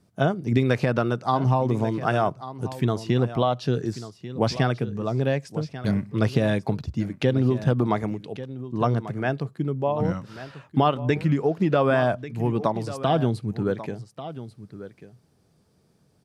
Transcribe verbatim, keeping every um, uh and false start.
Hè? Ik denk dat jij dat net aanhaalde van ah ja, het financiële plaatje is waarschijnlijk het belangrijkste. Ja. Omdat jij competitieve kern wilt hebben, maar je moet op lange termijn toch kunnen bouwen. Ja. Maar denken jullie ook niet dat wij bijvoorbeeld aan onze stadions moeten werken?